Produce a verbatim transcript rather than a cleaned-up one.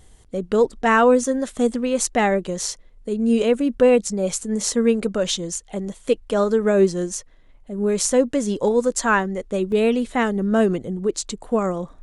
They built bowers in the feathery asparagus, they knew every bird's nest in the syringa bushes and the thick guelder roses, and were so busy all the time that they rarely found a moment in which to quarrel.